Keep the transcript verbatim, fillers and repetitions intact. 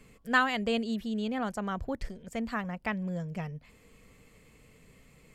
Now and Then อี พี นี้เนี่ยเราจะมาพูดถึงเส้นทางนักการเมืองกัน